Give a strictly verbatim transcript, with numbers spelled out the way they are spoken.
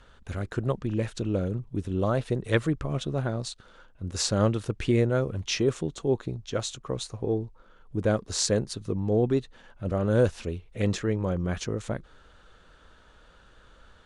that I could not be left alone, with life in every part of the house, and the sound of the piano and cheerful talking just across the hall, without the sense of the morbid and unearthly entering my matter-of-fact.